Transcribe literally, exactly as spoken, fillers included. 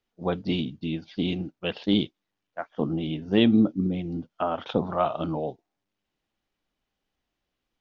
wedi dydd Llun, felly gallwn ni ddim mynd â'r llyfrau yn ôl.